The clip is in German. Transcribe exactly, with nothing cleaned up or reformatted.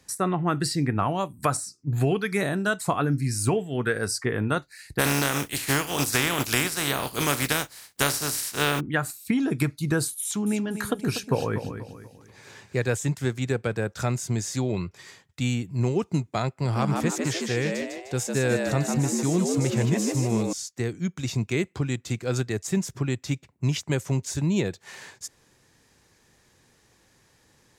dann noch mal ein bisschen genauer, was wurde geändert, vor allem wieso wurde es geändert, denn ähm, ich höre und sehe und lese ja auch immer wieder, dass es ähm, ja viele gibt, die das zunehmend kritisch beäugen. Ja, da sind wir wieder bei der Transmission. Die Notenbanken haben festgestellt, dass der Transmissionsmechanismus der üblichen Geldpolitik, also der Zinspolitik, nicht mehr funktioniert.